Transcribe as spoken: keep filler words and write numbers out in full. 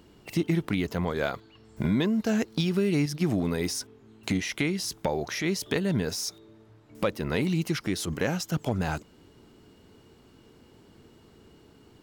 ir prietemoje. Minta įvairiais gyvūnais – kiškiais, paukščiais, pelėmis. Patinai lytiškai subręsta po metų.